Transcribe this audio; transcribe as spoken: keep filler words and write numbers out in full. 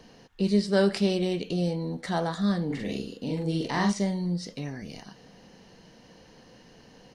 It is located in Kalahandri in the Athens area.